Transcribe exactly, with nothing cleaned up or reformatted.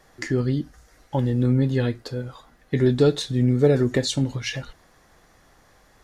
Curie en est nommé directeur, et le dote d'une nouvelle allocation de recherche.